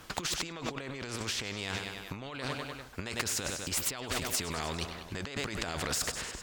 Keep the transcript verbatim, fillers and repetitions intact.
Тук ще има големи разрушения. Моля, нека са изцяло функционални. Не дей при тази връзка.